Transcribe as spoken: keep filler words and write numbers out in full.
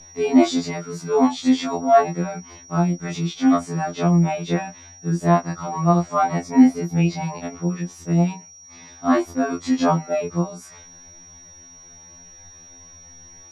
The initiative was launched a short while ago by British Chancellor John Major, who was at the Commonwealth Finance Ministers meeting in Port of Spain. I spoke to John Maples,